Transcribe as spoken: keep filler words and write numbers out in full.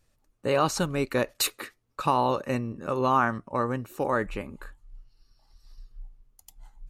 They also make a tk call in alarm or when foraging.